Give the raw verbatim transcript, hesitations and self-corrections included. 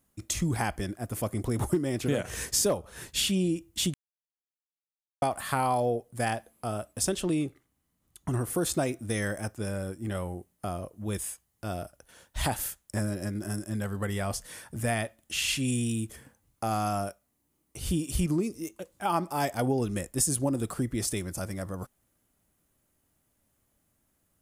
to happen at the fucking Playboy Mansion. Yeah. Right? So she she about how that uh, essentially on her first night there at the you know uh, with uh, Hef and, and and and everybody else that she uh, he he le- um, I I will admit this is one of the creepiest statements I think I've ever.